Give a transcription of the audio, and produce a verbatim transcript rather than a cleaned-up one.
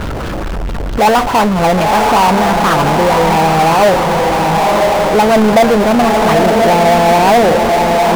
แล้วละครของเราเนี่ยก็ซ้อมมาสามเดือนแล้วแล้ววันนี้บ้านดินก็มาถ่ายอีกแล้ว